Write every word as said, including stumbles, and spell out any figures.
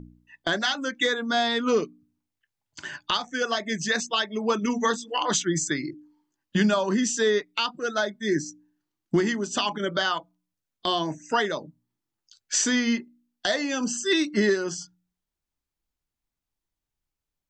And I look at it, man, look, I feel like it's just like what Lou versus Wall Street said. You know, he said, I feel like this when he was talking about um, Fredo. See, A M C is